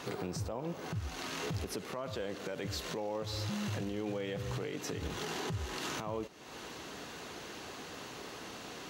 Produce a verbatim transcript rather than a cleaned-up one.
in stone. It's a project that explores a new way of creating, how